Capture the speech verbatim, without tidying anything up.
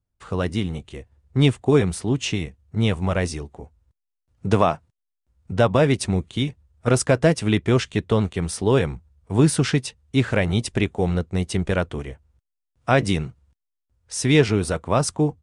В холодильнике, ни в коем случае не в морозилку. два. Добавить муки, раскатать в лепешки тонким слоем, высушить и хранить при комнатной температуре. один. Свежую закваску